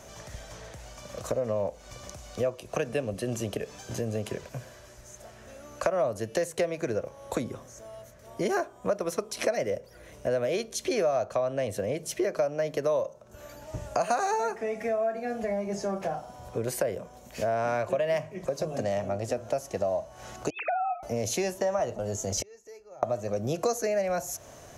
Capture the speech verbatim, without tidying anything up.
からの、いやこれでも全然いける、全然いける。からの絶対スキャミ来るだろ、来いよ。いや待って、そっち行かないで。いやでも エイチピー は変わんないんですよね。 エイチピー は変わんないけど、あはークイック終わりなんじゃないでしょうか。うるさいよ。あーこれね、これちょっとね負けちゃったっすけど、えー、修正前でこれですね、修正後はまずこれにこ数になります。